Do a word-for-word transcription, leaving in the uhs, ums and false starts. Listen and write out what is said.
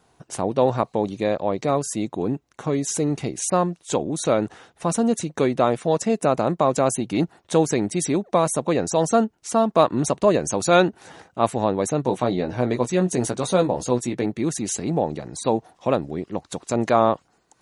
首都喀布爾嘅外交使館區星期三早上發生一次巨大貨車炸彈爆炸事件，造成至少八十個人喪生，三百五十多人受傷。阿富汗衛生部發言人向美國之音證實咗傷亡數字，並表示死亡人數可能會陸續增加。